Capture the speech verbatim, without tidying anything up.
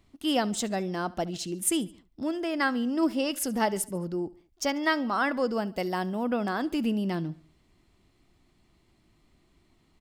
ಬಾಕಿ ಅಂಶಗಳ್ನ ಪರಿಶೀಲ್ಸಿ ಮುಂದೆ ನಾವ್ ಇನ್ನೂ ಹೇಗ್ ಸುಧಾರಿಸ್ಬಹುದು, ಚೆನ್ನಾಗ್ ಮಾಡ್ಬೋದು ಅಂತೆಲ್ಲ ನೋಡೋಣ ಅಂತಿದೀನಿ ನಾನು.